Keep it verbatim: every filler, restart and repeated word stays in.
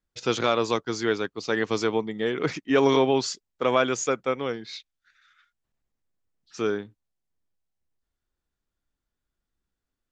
estas raras ocasiões é que conseguem fazer bom dinheiro e ele roubou-se trabalho a sete anões. Sim.